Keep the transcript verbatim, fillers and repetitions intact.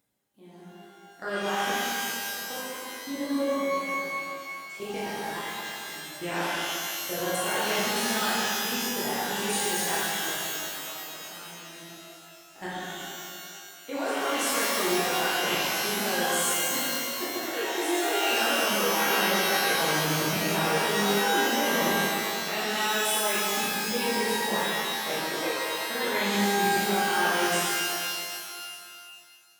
you know, or lack of, you know, take it back. Yeah. So that's why again, he's not used to that. He's used to his action. Um, it wasn't really strict for you, I think, because he's really young and he's like, I don't know, and now it's like, he gave his point. Like, her range, you do have eyes.